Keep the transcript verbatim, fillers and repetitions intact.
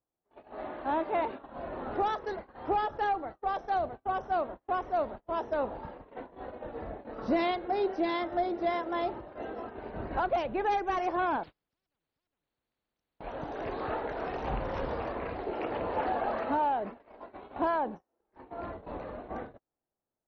Okay. Cross, the, cross over, cross over, cross over, cross over, cross over. Gently, gently, gently. Okay, give everybody a hug. Hug. Hug.